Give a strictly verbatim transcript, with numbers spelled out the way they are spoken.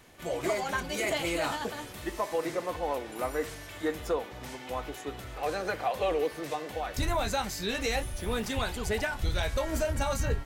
玻璃你也可以啦。你把玻璃干嘛看有人在演奏，你们摸得顺，好像在烤俄罗斯方块。今天晚上十点，请问今晚住谁家？就在东森超市。